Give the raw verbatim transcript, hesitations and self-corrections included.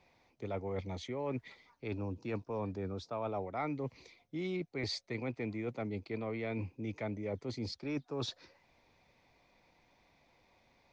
de la gobernación en un tiempo donde no estaba laborando y pues tengo entendido también que no habían ni candidatos inscritos